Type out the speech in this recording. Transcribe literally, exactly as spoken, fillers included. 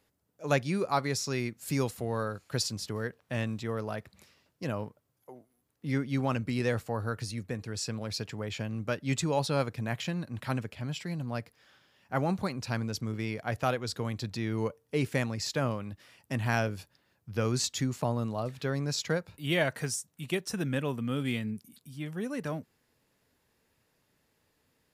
like you obviously feel for Kristen Stewart, and you're like, you know, you you want to be there for her because you've been through a similar situation, but you two also have a connection and kind of a chemistry. And I'm like, at one point in time in this movie, I thought it was going to do A Family Stone and have those two fall in love during this trip. Yeah, because you get to the middle of the movie and you really don't